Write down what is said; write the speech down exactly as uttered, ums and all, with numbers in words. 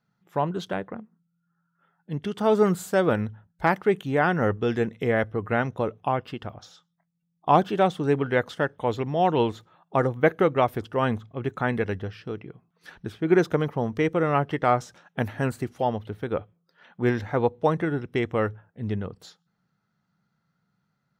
from this diagram? In two thousand seven, Patrick Yanner built an A I program called Architas. Architas was able to extract causal models out of vector graphics drawings of the kind that I just showed you. This figure is coming from a paper in Architas and hence the form of the figure. We'll have a pointer to the paper in the notes.